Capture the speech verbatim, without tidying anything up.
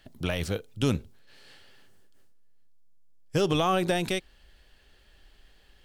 blijven doen. Heel belangrijk, denk ik.